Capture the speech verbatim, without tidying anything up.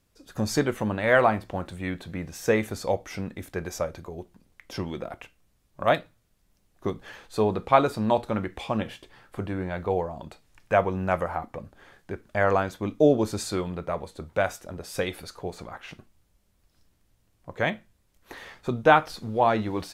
It's considered from an airline's point of view to be the safest option if they decide to go through with that. All right? Good. So the pilots are not going to be punished for doing a go-around. That will never happen. The airlines will always assume that that was the best and the safest course of action. Okay? So that's why you will